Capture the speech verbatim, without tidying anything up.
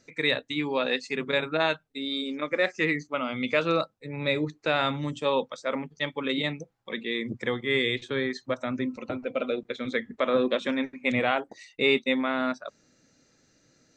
creativo, a decir verdad, y no creas que, bueno, en mi caso me gusta mucho pasar mucho tiempo leyendo, porque creo que eso es bastante importante para la educación, sec- para la educación en general, eh, temas